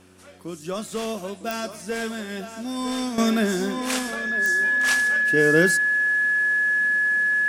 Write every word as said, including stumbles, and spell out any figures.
کجا صحبت زمونه که رس